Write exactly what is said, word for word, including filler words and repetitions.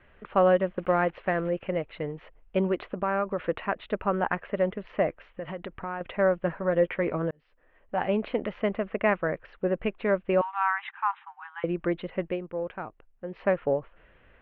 followed of the bride's family connections, in which the biographer touched upon the accident of sex that had deprived her of the hereditary honours, the ancient descent of the Gavericks, with a picture of the old Irish castle where Lady Bridget had been brought up, and so forth.